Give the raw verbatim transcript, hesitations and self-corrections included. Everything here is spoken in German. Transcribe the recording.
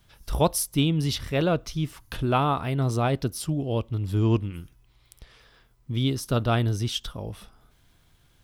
trotzdem sich relativ klar einer Seite zuordnen würden. Wie ist da deine Sicht drauf?